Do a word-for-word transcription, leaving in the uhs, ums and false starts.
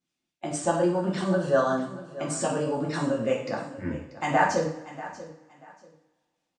and somebody will become the villain, and somebody will become the victim. Mm. And that's a, and that's a,